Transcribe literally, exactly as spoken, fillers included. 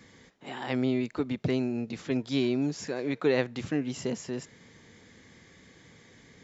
Yeah, I mean we could be playing different games. Uh, we could have different recesses.